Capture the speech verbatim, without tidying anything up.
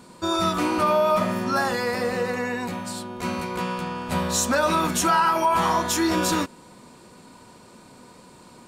Northlands, smell of drywall, dreams of